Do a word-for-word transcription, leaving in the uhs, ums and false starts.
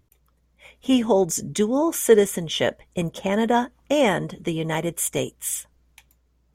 He holds dual citizenship in Canada and the United States.